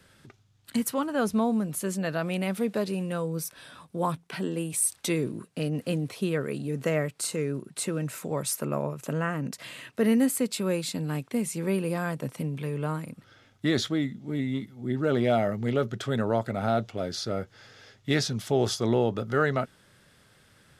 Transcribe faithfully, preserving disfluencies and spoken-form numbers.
It's one of those moments, isn't it? I mean, everybody knows what police do in, in theory. You're there to to enforce the law of the land. But in a situation like this, you really are the thin blue line. Yes, we, we, we really are. And we live between a rock and a hard place. So, yes, enforce the law, but very much